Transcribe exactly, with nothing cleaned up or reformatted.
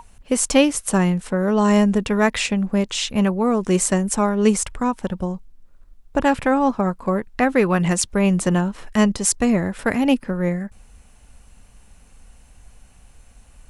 His tastes, I infer, lie in the direction which, in a worldly sense, are least profitable. But after all, Harcourt, everyone has brains enough, and to spare, for any career.